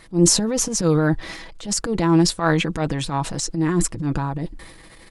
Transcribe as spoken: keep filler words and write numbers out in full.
When service is over, just go down as far as your brother's office and ask him about it.